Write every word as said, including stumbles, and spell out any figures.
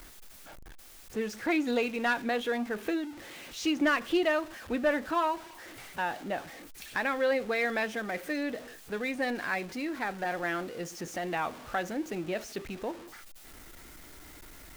There's a crazy lady not measuring her food. She's not keto. We better call. Uh, no, I don't really weigh or measure my food. The reason I do have that around is to send out presents and gifts to people.